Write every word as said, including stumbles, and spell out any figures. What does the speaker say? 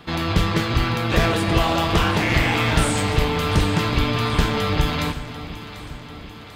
There was blood on my